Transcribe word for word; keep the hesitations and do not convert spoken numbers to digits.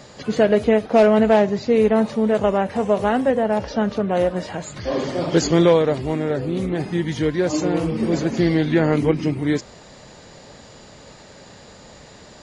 انشالله که کاروان ورزشی ایران تو اون رقابت‌ها واقعا بدرخشان چون لایقش هست. بسم الله الرحمن الرحیم. مهدی بیجاری هستم، عضو تیم ملی هندبال جمهوری